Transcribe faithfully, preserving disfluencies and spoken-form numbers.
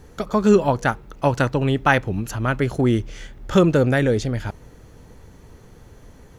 ก็ก็คือออกจากออกจากตรงนี้ไปผมสามารถไปคุยเพิ่มเติมได้เลยใช่ไหมครับ